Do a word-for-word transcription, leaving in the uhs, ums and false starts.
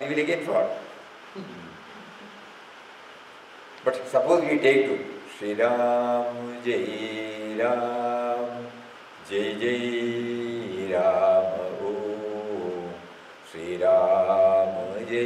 we will again fall. But suppose we take to Shri Ram, Jai Ram, Jai Jai Ram, oh, Shri Ram.